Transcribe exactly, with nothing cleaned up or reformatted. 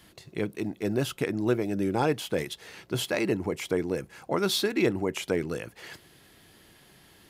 In, in this in living in the United States, the state in which they live, or the city in which they live.